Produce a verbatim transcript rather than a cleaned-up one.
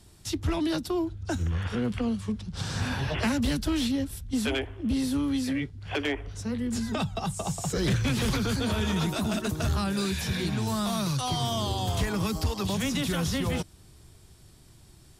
Petit plan bientôt. Le plan de foot. À bientôt, J F. Bisous. Salut. Bisous, bisous. Salut. Salut. Salut, bisous. Ça y est. Ah, l'autre, il est loin. Oh, quel, oh. quel retour de mon situation.